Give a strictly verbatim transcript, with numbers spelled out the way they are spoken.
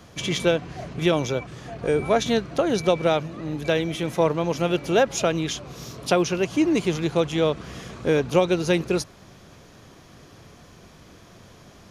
ściśle wiąże. Właśnie to jest dobra, wydaje mi się, forma, może nawet lepsza niż cały szereg innych, jeżeli chodzi o drogę do zainteresowania.